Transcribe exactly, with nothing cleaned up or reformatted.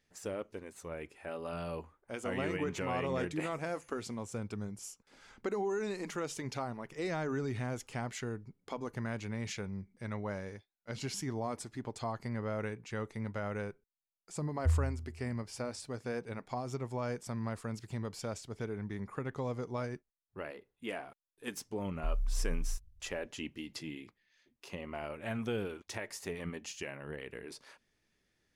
up and it's like, hello. As a language model, I do day? not have personal sentiments. But we're in an interesting time. Like A I really has captured public imagination in a way. I just see lots of people talking about it, joking about it. Some of my friends became obsessed with it in a positive light. Some of my friends became obsessed with it and being critical of it light. Right. Yeah. It's blown up since ChatGPT came out and the text to image generators.